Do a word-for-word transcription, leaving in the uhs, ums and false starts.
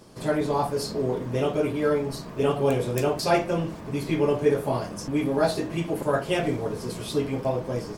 attorney's office, or they don't go to hearings, they don't go anywhere, so they don't cite them, these people don't pay their fines. We've arrested people for our camping ordinances for sleeping in public places.